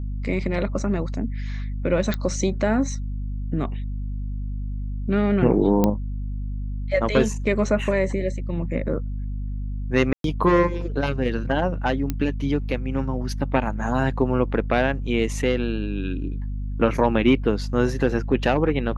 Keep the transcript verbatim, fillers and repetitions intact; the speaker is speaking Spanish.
que en general las cosas me gustan, pero esas cositas, no. No, no, no. Uh, ¿Y a no, ti? Pues ¿Qué cosas puedes decir así como que... uh, de México, la verdad, hay un platillo que a mí no me gusta para nada de cómo lo preparan y es el los romeritos. No sé si los has escuchado porque no